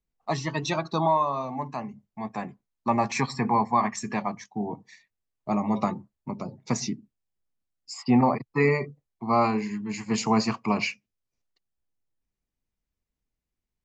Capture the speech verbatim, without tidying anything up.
Ah, je dirais directement euh, montagne, montagne. La nature, c'est beau à voir, et cetera. Du coup, euh, voilà, montagne, montagne, facile. Sinon, été, bah, je, je vais choisir plage.